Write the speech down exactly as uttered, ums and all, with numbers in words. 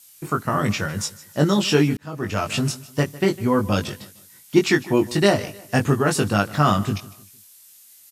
for car insurance, and they'll show you coverage options that fit your budget. Get your quote today at Progressive dot com to